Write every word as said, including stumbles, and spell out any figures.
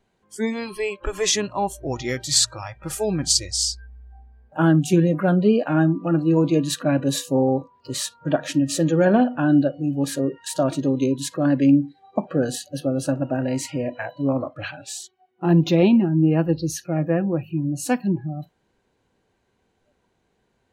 through the provision of audio describe performances. I'm Julia Grundy. I'm one of the audio describers for this production of Cinderella, and we've also started audio describing operas as well as other ballets here at the Royal Opera House. I'm Jane. I'm the other describer working in the second half.